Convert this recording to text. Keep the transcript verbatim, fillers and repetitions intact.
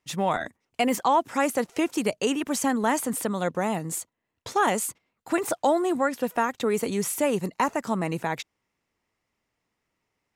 more. And is all priced at fifty to eighty percent less than similar brands. Plus, Quince only works with factories that use safe and ethical manufacturing.